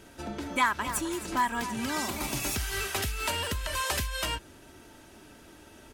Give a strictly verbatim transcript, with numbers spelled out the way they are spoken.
دعوتی بر رادیو.